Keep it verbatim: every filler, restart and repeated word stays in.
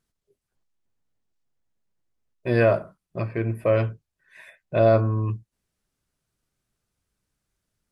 Ja, auf jeden Fall. Ähm,